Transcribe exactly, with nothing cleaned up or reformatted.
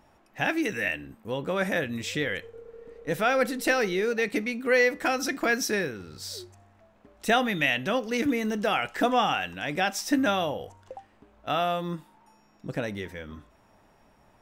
Have you then? Well, go ahead and share it. If I were to tell you, there could be grave consequences. Tell me, man. Don't leave me in the dark. Come on. I gots to know. Um, what can I give him?